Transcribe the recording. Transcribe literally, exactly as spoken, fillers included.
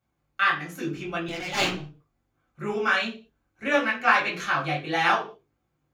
อ่านหนังสือพิมพ์วันนี้ในไทยรู้ไหมเรื่องนั้นกลายเป็นข่าวใหญ่ไปแล้ว